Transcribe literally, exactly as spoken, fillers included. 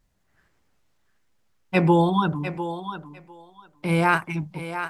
É bom, é bom. É bom, é bom. É, a- é bom.